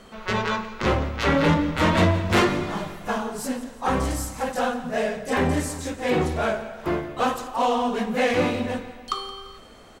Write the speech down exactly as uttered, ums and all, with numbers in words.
thousand artists have done their damnedest to paint her, but all in vain.